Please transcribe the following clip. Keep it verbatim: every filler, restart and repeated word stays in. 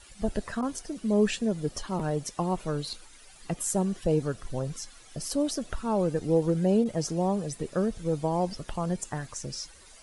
But the constant motion of the tides offers, at some favored points, a source of power that will remain as long as the earth revolves upon its axis.